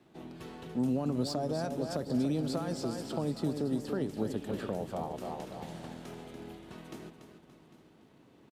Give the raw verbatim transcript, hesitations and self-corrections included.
One beside that looks like the medium size is twenty-two thirty-three with a control valve.